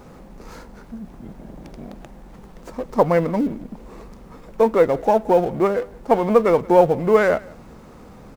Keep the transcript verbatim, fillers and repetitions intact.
ทำไมมันต้องต้องเกิดกับครอบครัวผมด้วยทำไมมันต้องเกิดกับตัวผมด้วยอ่ะ